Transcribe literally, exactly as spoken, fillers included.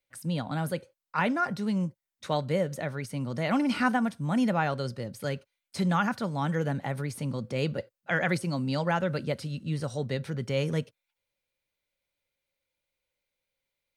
meal. And I was like, I'm not doing twelve bibs every single day. I don't even have that much money to buy all those bibs. Like to not have to launder them every single day, but, or every single meal rather, but yet to use a whole bib for the day. Like